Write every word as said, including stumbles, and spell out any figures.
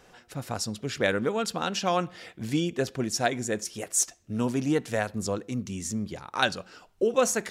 Verfassungsbeschwerde. Und wir wollen uns mal anschauen, wie das Polizeigesetz jetzt novelliert werden soll in diesem Jahr. Also, oberster